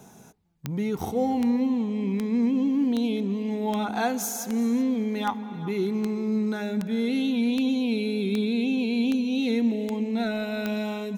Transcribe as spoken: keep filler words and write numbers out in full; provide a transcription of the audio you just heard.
بخم وأسمع بالنبي منادى